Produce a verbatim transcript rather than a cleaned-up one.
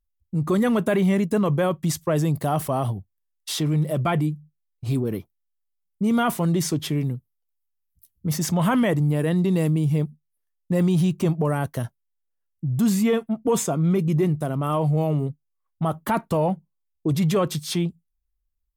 nke onye nwetara ihe nrite Nobel Peace Prize nke afọ ahụ, Shirin Ebadi, hiwere. N'ime afọ ndị sochirinụ, Missus Mohammed nyere ndị na-eme ihe na-eme ihe ike mkpọrọ aka, duzie mkpọsa mmegide ntaramahụhụ ọnwụ ma katọọ ojiji ọchịchị